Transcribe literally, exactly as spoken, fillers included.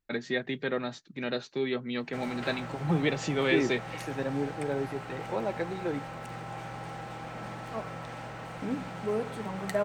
parecía a ti, pero no, es- que no eras tú, Dios mío, qué momento tan incómodo hubiera sido Sí, ese. ese será muy raro decirte, hola Camilo, y, oh, ¿Mm? 뭐였지 방금? 내가